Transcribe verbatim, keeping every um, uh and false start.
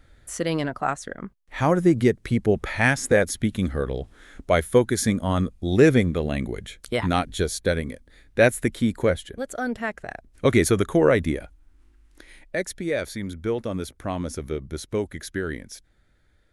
sitting in a classroom. How do they get people past that speaking hurdle by focusing on living the language, yeah. not just studying it? That's the key question. Let's unpack that. Okay, so the core idea. X P F seems built on this promise of a bespoke experience.